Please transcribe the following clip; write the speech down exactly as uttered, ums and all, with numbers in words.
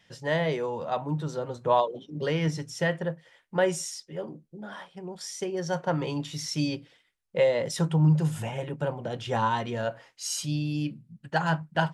Né, eu há muitos anos dou aula de inglês, etcétera, mas eu ai, eu não sei exatamente se, eh, se eu tô muito velho pra mudar de área, se dá dá